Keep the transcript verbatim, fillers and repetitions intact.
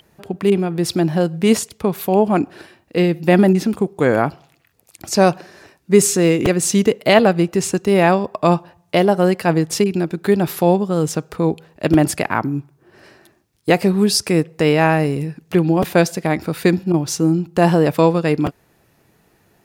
problemer, hvis man havde vidst på forhånd, øh, hvad man ligesom kunne gøre. Så hvis øh, jeg vil sige, det allervigtigste, det er jo at allerede i graviditeten at begynde at forberede sig på, at man skal amme. Jeg kan huske, da jeg øh, blev mor første gang for femten år siden, der havde jeg forberedt mig